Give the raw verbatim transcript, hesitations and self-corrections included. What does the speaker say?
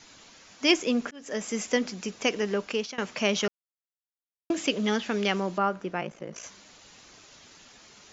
This includes a system to detect the location of casualties using signals from their mobile devices.